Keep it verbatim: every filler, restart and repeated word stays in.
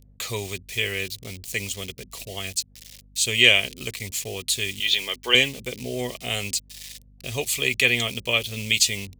COVID period when things went a bit quiet. So yeah, looking forward to using my brain a bit more and hopefully getting out and about and meeting